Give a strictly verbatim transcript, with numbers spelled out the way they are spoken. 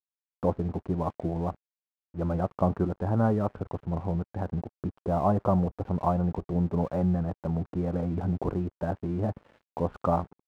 tosi niin kuin kiva kuulla. Ja mä jatkan kyllä tehdä nämä jaksot, koska mä haluan nyt tehdä niin kuin pitkää aikaa, mutta se on aina niin kuin tuntunut ennen, että mun kieli ei ihan niin kuin riittää siihen, koska